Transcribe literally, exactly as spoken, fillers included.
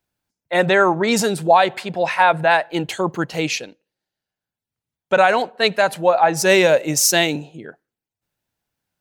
And there are reasons why people have that interpretation. But I don't think that's what Isaiah is saying here.